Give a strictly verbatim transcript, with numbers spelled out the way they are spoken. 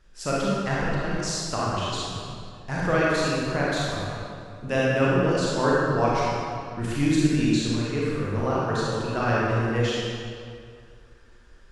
Such an appetite astonishes me, after I have seen crabs fight, that no less ardent watcher refused the beast whom I give her and allow herself to die of inanition.